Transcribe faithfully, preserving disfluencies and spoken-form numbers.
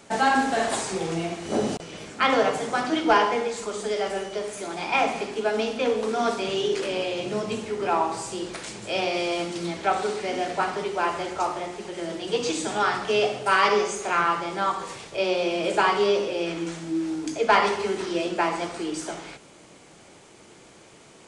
La valutazione. Allora, per quanto riguarda il discorso della valutazione, è effettivamente uno dei eh, nodi più grossi ehm, proprio per quanto riguarda il cooperative learning, e ci sono anche varie strade, no? eh, varie, ehm, e varie teorie in base a questo.